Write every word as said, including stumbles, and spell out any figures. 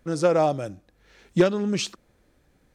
rağmen yanılmışlık